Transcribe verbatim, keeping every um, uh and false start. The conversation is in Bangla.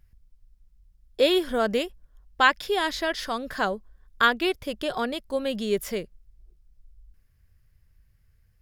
এই হ্রদে পাখি আসার সংখ্যাও আগের থেকে অনেক কমে গিয়েছে।